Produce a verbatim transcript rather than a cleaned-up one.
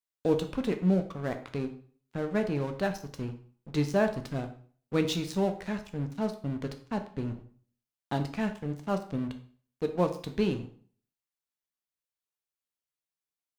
or to put it more correctly, her ready audacity deserted her when she saw Catherine's husband that had been, and Catherine's husband that was to be.